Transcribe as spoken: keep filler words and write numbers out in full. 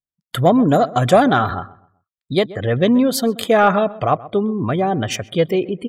त्वं न अजानाः यत् रेवेन्यूसङ्ख्याः प्राप्तुं मया न शक्यते इति?